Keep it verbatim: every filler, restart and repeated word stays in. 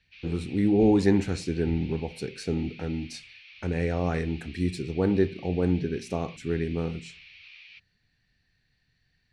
Was, we were always interested in robotics and, and, and A I and computers. When did, or when did it start to really emerge?